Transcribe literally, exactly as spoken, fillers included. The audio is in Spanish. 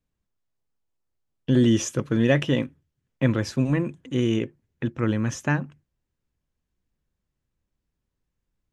Listo, pues mira que en resumen, eh, el problema está